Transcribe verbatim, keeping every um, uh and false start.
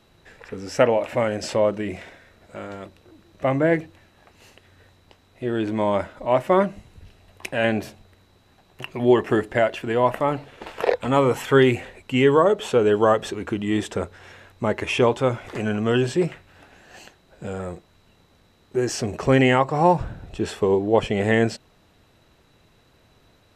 So there's a satellite phone inside the uh, bum bag. Here is my iPhone and the waterproof pouch for the iPhone. Another three gear ropes, so they're ropes that we could use to make a shelter in an emergency. Uh, there's some cleaning alcohol just for washing your hands.